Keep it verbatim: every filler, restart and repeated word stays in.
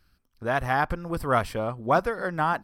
That happened with Russia, whether or not